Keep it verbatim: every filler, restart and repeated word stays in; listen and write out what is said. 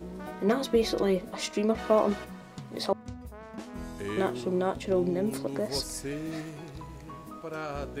and that's basically a streamer pattern. It's a natural, natural nymph like this.